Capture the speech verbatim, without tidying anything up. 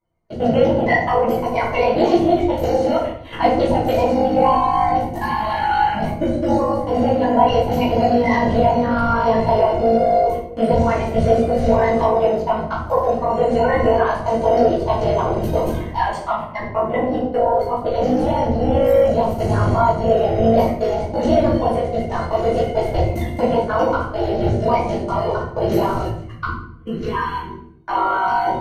Nggak tahu dia pakai apa lagi. Okey, sampai lagi guys. Terus kemudian yang baik sangat dibagi Adriana yang saya tunggu. Season one dan season two semua orang tahu dia macam apa pun problem dia orang, dia orang akan selalu saja lah untuk stopkan problem itu. Sampai lagi dia, dia yang penyabar, dia yang relax, dia yang positif, positif person. So dia tahu apa yang dia buat, dia tahu apa yang dia